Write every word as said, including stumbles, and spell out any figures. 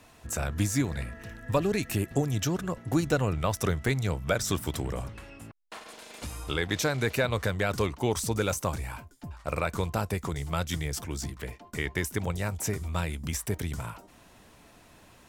Visione, valori che ogni giorno guidano il nostro impegno verso il futuro. Le vicende che hanno cambiato il corso della storia, raccontate con immagini esclusive e testimonianze mai viste prima.